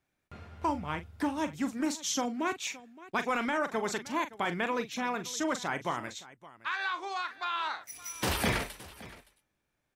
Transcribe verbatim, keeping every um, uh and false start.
Oh my God, you've missed so much! Like when America was attacked by mentally challenged suicide bombers. Allahu Akbar!